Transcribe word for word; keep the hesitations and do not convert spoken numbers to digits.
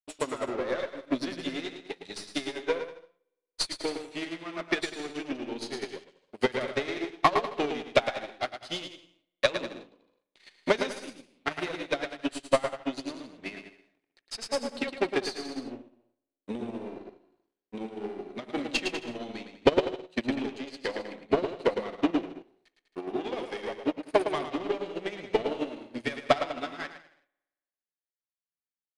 Bolsonaro é, inclusive ele, que é de esquerda, se confirma na pessoa de Lula, ou seja, o verdadeiro autoritário aqui é o Lula. Mas assim, a realidade dos fatos não mente. Você sabe o que aconteceu no, no, na comitiva do homem bom, que Lula diz que é homem bom, que é o Maduro? Lula veio a público e falou: Maduro é um homem bom, inventaram narrativa.